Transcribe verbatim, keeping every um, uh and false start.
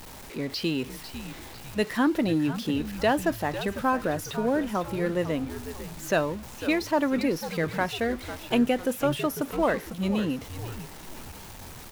Your teeth. The company you keep does affect your progress toward healthier living. So, here's how to reduce peer pressure and get the social support you need.